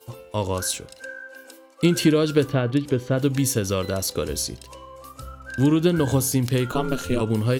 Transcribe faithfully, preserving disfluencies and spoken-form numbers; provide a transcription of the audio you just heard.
آغاز شد. این تیراژ به تدریج به صد و بیست هزار دستگاه رسید. ورود نخستین پیکان به خیابون‌های